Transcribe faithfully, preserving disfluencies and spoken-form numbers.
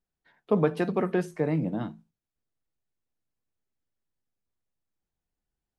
तो बच्चे तो प्रोटेस्ट करेंगे ना।